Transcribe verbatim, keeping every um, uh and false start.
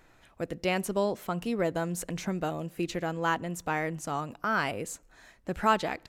or the danceable, funky rhythms and trombone featured on Latin-inspired song Eyes. The project,